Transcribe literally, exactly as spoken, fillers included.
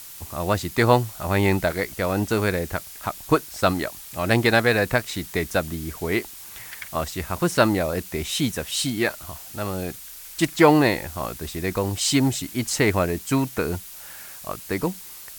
啊，我是德峰，啊，欢迎大家交阮做伙来读学佛三要。哦，咱今仔要来读是第十二回，哦，是学佛三要的第四十四页。吼、哦，那么即种呢，吼、哦，就是咧讲心是一切法的主德。哦，就是讲